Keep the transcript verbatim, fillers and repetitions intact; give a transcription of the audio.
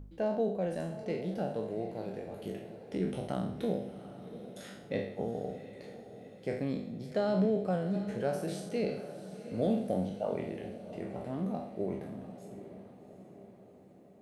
ギターボーカルじゃなくてギターとボーカルで分けるっていうパターンと、えっと逆にギターボーカルにプラスしてもう一本ギターを入れるっていうパターンが多いと思います。